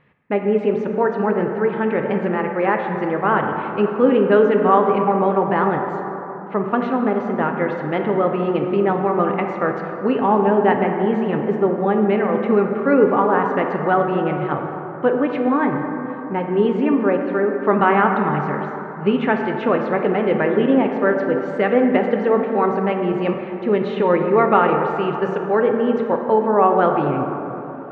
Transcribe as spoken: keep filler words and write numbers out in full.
Magnesium supports more than three hundred enzymatic reactions in your body, including those involved in hormonal balance. From functional medicine doctors to mental well-being and female hormone experts, we all know that magnesium is the one mineral to improve all aspects of well-being and health. But which one? Magnesium Breakthrough from Bioptimizers, the trusted choice recommended by leading experts with seven best-absorbed forms of magnesium to ensure your body receives the support it needs for overall well-being.